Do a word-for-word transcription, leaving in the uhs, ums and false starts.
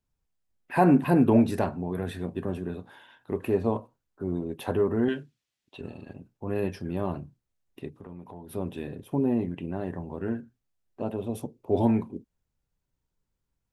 한, 한 농지당 뭐 이런 식으로 이런 식으로 해서 그렇게 해서 그 자료를 이제 보내주면 이렇게 그러면 거기서 이제 손해율이나 이런 거를 따져서 소- 보험